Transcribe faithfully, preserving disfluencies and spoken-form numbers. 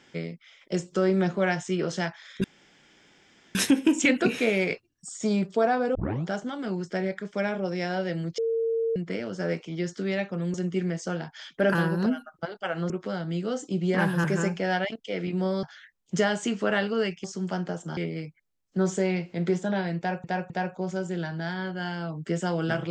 estoy mejor así, o sea, siento que si fuera a ver un fantasma, me gustaría que fuera rodeada de mucha gente, o sea, de que yo estuviera con un sentirme sola, pero con algo Ah, paranormal para un grupo de amigos y viéramos ajá, que se ajá. quedara en que vimos, ya si fuera algo de que es un fantasma, que no sé, empiezan a aventar, aventar, aventar cosas de la nada, o empieza a volar